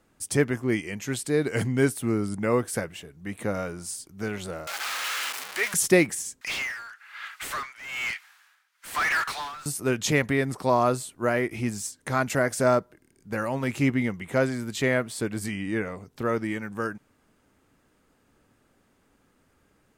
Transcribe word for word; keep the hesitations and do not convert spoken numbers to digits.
typically interested, and this was no exception, because there's a big stakes here from the fighter clause, the champions clause, right? His contract's up. They're only keeping him because he's the champ. So does he, you know, throw the inadvertent